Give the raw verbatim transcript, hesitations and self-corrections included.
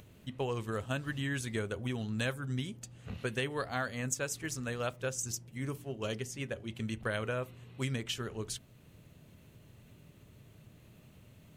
people over a hundred years ago that we will never meet, but they were our ancestors and they left us this beautiful legacy that we can be proud of. We make sure it looks